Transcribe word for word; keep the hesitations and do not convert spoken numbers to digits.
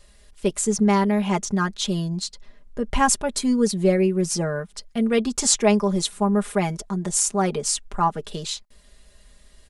Fix's manner had not changed, but Passepartout was very reserved and ready to strangle his former friend on the slightest provocation.